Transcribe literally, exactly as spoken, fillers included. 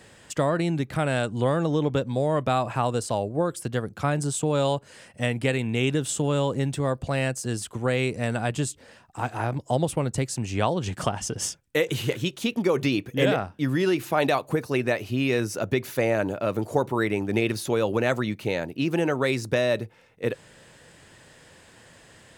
starting to kind of learn a little bit more about how this all works, the different kinds of soil, and getting native soil into our plants is great. And I just, I, I almost want to take some geology classes. It, he, he can go deep. And yeah. you really find out quickly that he is a big fan of incorporating the native soil whenever you can, even in a raised bed. It